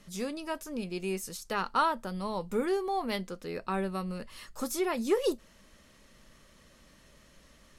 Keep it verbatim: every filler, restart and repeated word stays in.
じゅうにがつにリリースしたアータのブルーモーメントというアルバム、こちら唯一